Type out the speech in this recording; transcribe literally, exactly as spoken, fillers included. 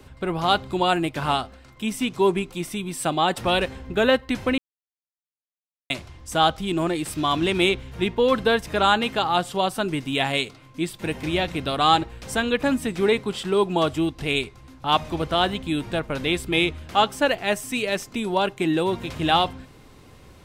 प्रभात कुमार ने कहा, किसी को भी किसी भी समाज पर गलत टिप्पणी, साथ ही इन्होंने इस मामले में रिपोर्ट दर्ज कराने का आश्वासन भी दिया है। इस प्रक्रिया के दौरान संगठन से जुड़े कुछ लोग मौजूद थे। आपको बता दें कि उत्तर प्रदेश में अक्सर एस सी एस टी वर्ग के लोगों के खिलाफ